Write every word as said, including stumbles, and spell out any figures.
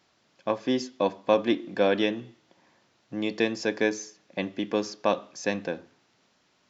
Office of Public Guardian Newton Circus and People's Park Centre